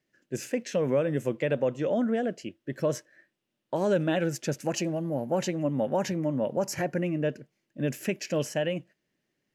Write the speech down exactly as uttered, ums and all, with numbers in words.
this fictional world and you forget about your own reality, because all that matters is just watching one more, watching one more, watching one more. What's happening in that in that fictional setting?